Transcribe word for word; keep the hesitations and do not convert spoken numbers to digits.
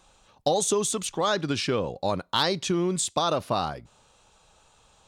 Also, subscribe to the show on iTunes, Spotify,